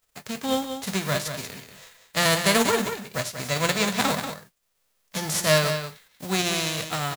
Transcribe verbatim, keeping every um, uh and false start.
people to be rescued. And they don't want to be rescued. They want to be empowered. And so we uh,